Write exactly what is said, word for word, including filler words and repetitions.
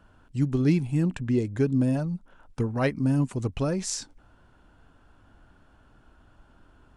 You believe him to be a good man, the right man for the place?